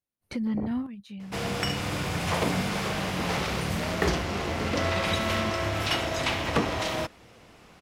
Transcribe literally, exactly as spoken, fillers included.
to the Norwegian.